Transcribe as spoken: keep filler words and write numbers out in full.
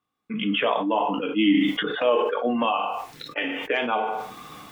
inshallah, to serve the ummah and stand up